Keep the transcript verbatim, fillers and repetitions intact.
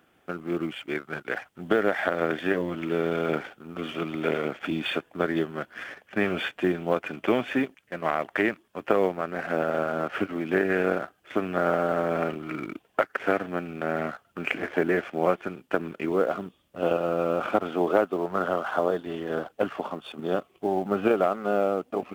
ما نبيروش باذن الله. البارح جاوا النزل في شط مريم اثنين وستين مواطن تونسي كانوا عالقين، وتوا معناها في الولايه وصلنا اكثر من من ثلاثة آلاف مواطن تم ايوائهم، خرجوا غادروا منها حوالي ألف وخمسمائة، ومازال عندنا تو في